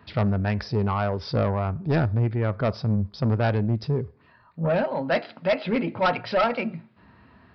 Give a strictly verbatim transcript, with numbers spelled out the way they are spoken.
from the Manxian Isles. So uh, yeah, maybe I've got some some of that in me too. Well, that's that's really quite exciting.